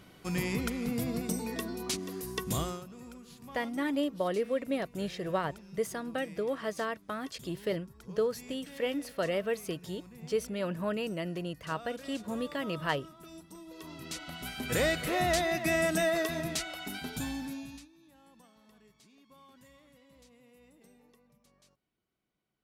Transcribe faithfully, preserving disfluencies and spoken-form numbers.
तन्ना ने बॉलीवुड में अपनी शुरुआत दिसंबर दो हज़ार पाँच की फिल्म दोस्ती फ्रेंड्स फॉरएवर से की, जिसमें उन्होंने नंदिनी थापर की भूमिका निभाई।